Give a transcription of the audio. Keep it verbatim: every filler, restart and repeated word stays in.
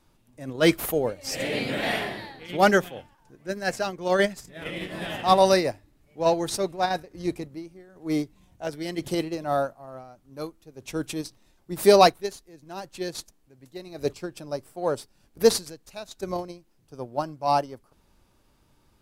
in Lake Forest. Amen. It's wonderful. Doesn't that sound glorious? Amen. Hallelujah. Well, we're so glad that you could be here. We, as we indicated in our, our uh, note to the churches, we feel like this is not just the beginning of the church in Lake Forest, but this is a testimony to the one body of Christ.